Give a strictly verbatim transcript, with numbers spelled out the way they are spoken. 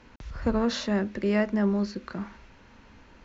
хорошая приятная музыка